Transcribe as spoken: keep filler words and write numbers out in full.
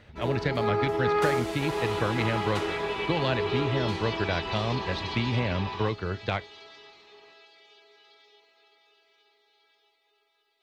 I want to tell you about my good friends Craig and Keith at Birmingham Broker. Go online at b ham broker dot com. That's b ham broker dot com.